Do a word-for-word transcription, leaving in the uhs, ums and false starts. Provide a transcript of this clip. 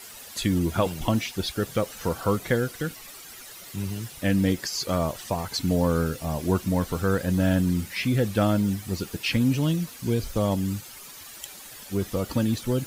to help mm. punch the script up for her character, mm-hmm. and makes uh, Fox more uh, work more for her. And then she had done, was it The Changeling with um, with uh, Clint Eastwood?